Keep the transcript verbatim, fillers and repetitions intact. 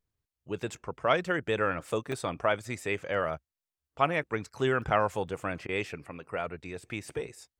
With its proprietary bidder and a focus on privacy-safe era, Pontiac brings clear and powerful differentiation from the crowded D S P space.